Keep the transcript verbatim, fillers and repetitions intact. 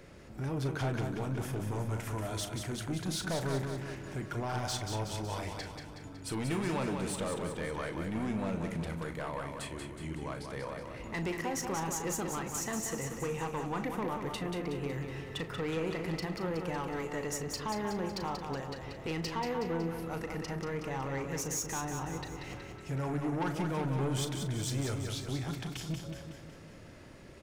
That was a kind of wonderful moment for us because we discovered that glass loves light. So we knew we wanted to start with daylight. We knew we wanted the Contemporary Gallery to utilize daylight. And because glass isn't light sensitive, we have a wonderful opportunity here to create a contemporary gallery that is entirely top lit. The entire roof of the Contemporary Gallery is a skylight. You know, when you're working on most museums, we have to keep